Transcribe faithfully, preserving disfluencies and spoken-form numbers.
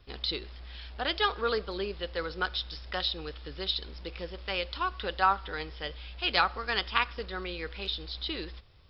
you know, tooth. But I don't really believe that there was much discussion with physicians, because if they had talked to a doctor and said, hey doc, we're going to taxidermy your patient's tooth,